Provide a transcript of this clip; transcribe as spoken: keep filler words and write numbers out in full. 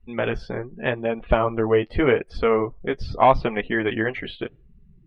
in medicine and then found their way to it. So it's awesome to hear that you're interested.